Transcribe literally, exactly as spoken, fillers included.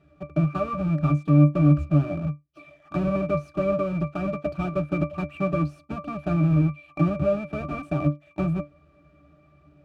in Halloween costumes the next morning. I remember scrambling to find a photographer to capture their spooky photos and paying for it myself as the